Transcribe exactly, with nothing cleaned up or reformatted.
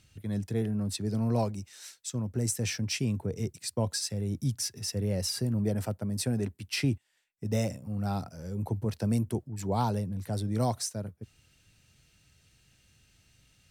perché nel trailer non si vedono loghi, sono PlayStation cinque e Xbox Serie X e Serie S, non viene fatta menzione del P C ed è una, eh, un comportamento usuale nel caso di Rockstar.